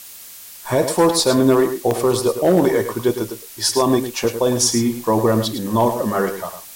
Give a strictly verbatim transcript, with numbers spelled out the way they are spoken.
Hertford Seminary offers the only accredited Islamic chaplaincy programs in North America.